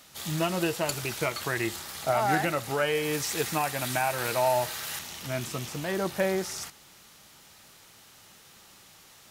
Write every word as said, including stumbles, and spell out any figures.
None of this has to be cut pretty. Um, right. You're gonna braise, it's not gonna matter at all. And then some tomato paste.